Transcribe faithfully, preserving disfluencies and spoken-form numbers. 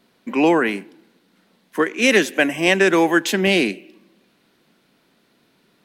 glory, for it has been handed over to me.